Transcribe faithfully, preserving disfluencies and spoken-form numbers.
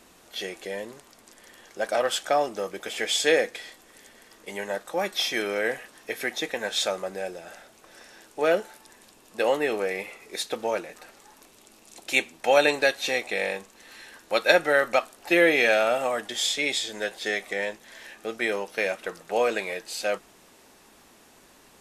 chicken, like arroz caldo because you're sick and you're not quite sure if your chicken has salmonella. Well, the only way is to boil it. Keep boiling that chicken. Whatever bacteria or disease in that chicken will be okay after boiling it.